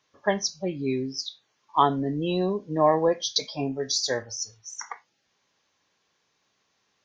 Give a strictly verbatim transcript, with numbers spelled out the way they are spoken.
principally used on the new Norwich to Cambridge services.